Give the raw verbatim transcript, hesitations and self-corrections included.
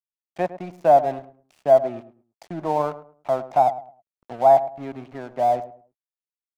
fifty-seven Chevy two-door hardtop black beauty here, guys.